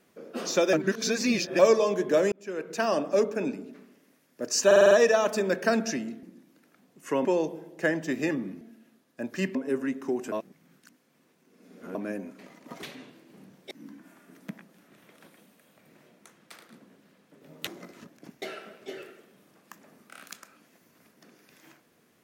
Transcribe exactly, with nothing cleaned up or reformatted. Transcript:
So that Mzizi no longer going to a town openly, but stayed out in the country, from people came to him, and people from every quarter. Amen.